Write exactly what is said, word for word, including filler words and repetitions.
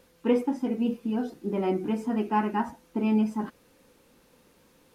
Presta servicios de la empresa de cargas Trenes Argentinos.